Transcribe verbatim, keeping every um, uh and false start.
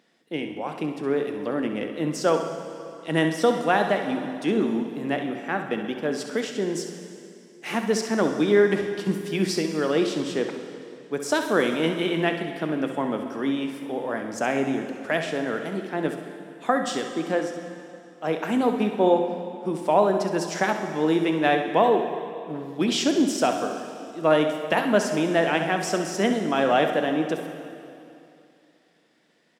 in walking through it and learning it. And so, and I'm so glad that you do and that you have been, because Christians have this kind of weird, confusing relationship with suffering, and, and that can come in the form of grief or, or anxiety or depression or any kind of hardship, because like, I know people who fall into this trap of believing that, well, we shouldn't suffer. Like, that must mean that I have some sin in my life that I need to